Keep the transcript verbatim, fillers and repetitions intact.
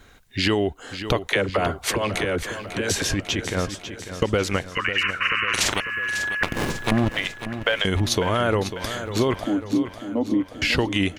Zsó, Takkerbe, Flanker, Dancy Sweet Chicken, Gabeznek, Rudi, Benő huszonhárom, Zorkú, Nobi, Sogi,